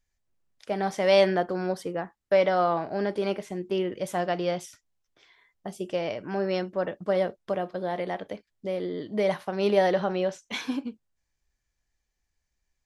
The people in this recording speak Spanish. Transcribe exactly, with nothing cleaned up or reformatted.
que no se venda tu música, pero uno tiene que sentir esa calidez. Así que muy bien por, por, por apoyar el arte del- de la familia, de los amigos.